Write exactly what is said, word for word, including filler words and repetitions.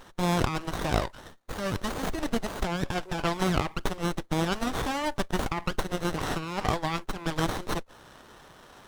be on the show. So this is going to be the start of not only your opportunity to be on this show, but this opportunity to have a long-term relationship